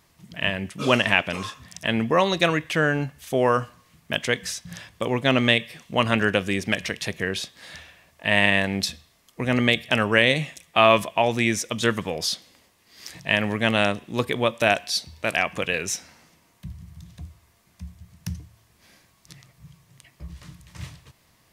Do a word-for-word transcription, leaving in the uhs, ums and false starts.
and when it happened. And we're only going to return four metrics, but we're going to make one hundred of these metric tickers. And we're going to make an array of all these observables. And we're going to look at what that, that output is.